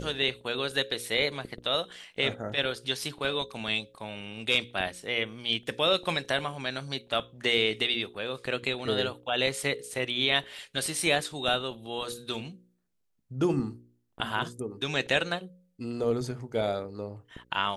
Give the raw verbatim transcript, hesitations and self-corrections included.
de juegos de P C más que todo, eh, Ajá. pero yo sí juego como en, con Game Pass. Eh, mi, te puedo comentar más o menos mi top de, de videojuegos, creo que uno de los Sí. cuales se- sería, no sé si has jugado vos Doom, Doom. ¿Qué ajá, es Doom? Doom Eternal. No los he jugado, no. Ah,